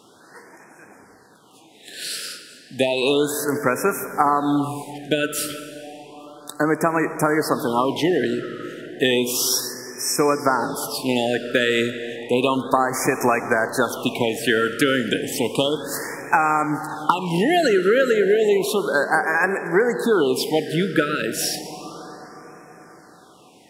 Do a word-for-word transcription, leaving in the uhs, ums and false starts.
That is impressive, um, but let me tell, me tell you something. Our jury is so advanced, you know, like they they don't buy shit like that just because you're doing this, okay? Um, I'm really, really, really, sort of, uh, I'm really curious what you guys